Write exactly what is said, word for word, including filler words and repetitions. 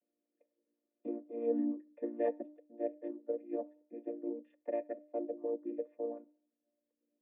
Indien knipperst der in berjocht út de lûdsprekker fan de mobielefoan.